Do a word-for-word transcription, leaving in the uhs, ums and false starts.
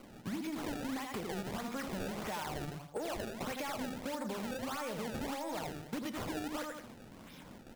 You can stay connected in comfort and style, or check out an affordable and reliable Corolla with a clean